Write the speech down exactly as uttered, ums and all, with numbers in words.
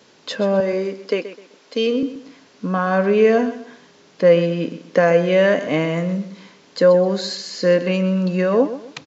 Choi Teck Tin, Maria Dyer and Joscelin Yeo.